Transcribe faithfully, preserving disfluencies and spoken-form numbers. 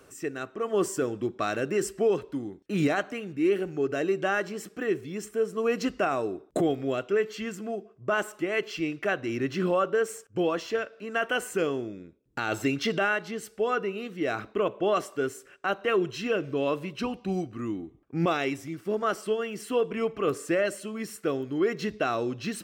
se na promoção do paradesporto e atender modalidades previstas no edital, como atletismo, basquete em cadeira de rodas, bocha e natação. As entidades podem enviar propostas até o dia nove de outubro. Mais informações sobre o processo estão no edital disponível.